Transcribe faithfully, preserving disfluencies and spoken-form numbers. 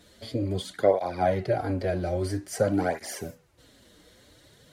Muskauer Heide an der Lausitzer Neiße.